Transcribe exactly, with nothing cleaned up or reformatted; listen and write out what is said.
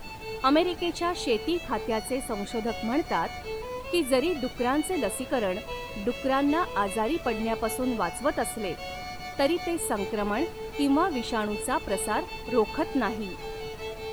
अमेरिकेच्या शेती खात्याचे संशोधक म्हणतात की जरी डुकरांचे लसीकरण डुकरांना आजारी पडण्यापासून वाचवत असले, तरी ते संक्रमण किंवा विषाणूचा प्रसार रोखत नाही.